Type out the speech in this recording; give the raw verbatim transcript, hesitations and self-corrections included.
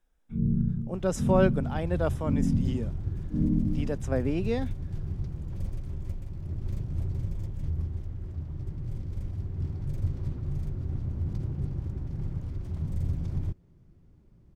und das Volk und eine davon ist die hier. Die der zwei Wege.